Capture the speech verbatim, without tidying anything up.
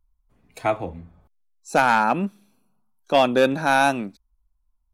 ครับผมสามก่อนเดินทาง